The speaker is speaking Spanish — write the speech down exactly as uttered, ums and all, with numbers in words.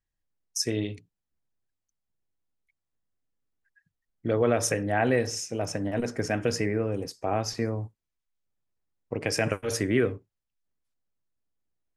Sí. Luego las señales, las señales que se han recibido del espacio, porque se han recibido.